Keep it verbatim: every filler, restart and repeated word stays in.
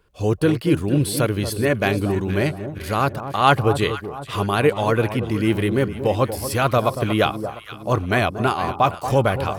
Hotel کی room service نے بنگلورو میں رات آٹھ بجے ہمارے آرڈر کی ڈیلیوری میں بہت زیادہ وقت لیا اور میں اپنا آپا کھو بیٹھا۔